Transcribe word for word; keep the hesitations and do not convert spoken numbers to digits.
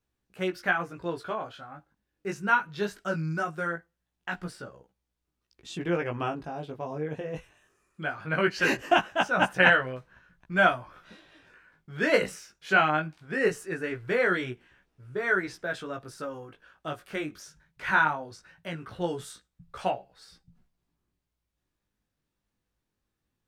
Capes, Cows, and Close Calls, Sean. It's not just another episode. Should we do like a montage of all your hay? No, no, we shouldn't. Sounds terrible. No. This, Sean, this is a very, very special episode of Capes, Cows, and Close Calls.